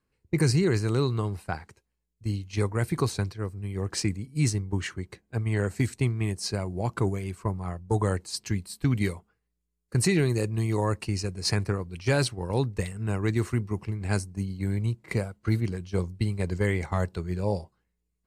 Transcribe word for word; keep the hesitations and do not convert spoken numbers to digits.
Because here is a little-known fact. The geographical center of New York City is in Bushwick, a mere fifteen minutes uh, walk away from our Bogart Street studio. Considering that New York is at the center of the jazz world, then uh, Radio Free Brooklyn has the unique uh, privilege of being at the very heart of it all.